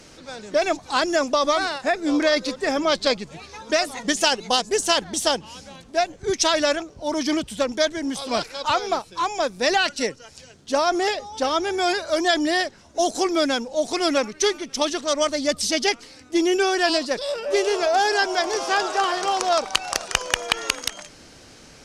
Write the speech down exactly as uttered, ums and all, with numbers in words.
Benim annem babam ha, hem Ümre'ye gitti hem hacca gitti. Ben bir saniye bak bir saniye bir saniye. Ben üç ayların orucunu tutarım. Ben bir Müslüman. Ama ama velakin cami cami mi önemli, okul mu önemli? Okul önemli. Çünkü çocuklar orada yetişecek, dinini öğrenecek. Dinini öğrenmenin sen cahil olur.